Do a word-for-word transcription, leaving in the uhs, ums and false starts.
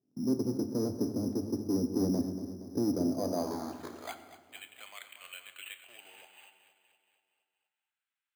Voitaisiin oikeastaan lähteä tähän keskusteluun tuomaan teidän analyysiä.